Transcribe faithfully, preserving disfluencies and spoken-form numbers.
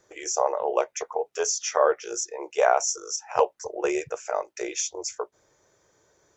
Studies on electrical discharges in gases helped lay the foundations for